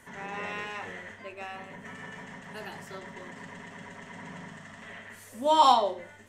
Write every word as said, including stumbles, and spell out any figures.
Eh, raga. Vabbè, sono un po'. Wow!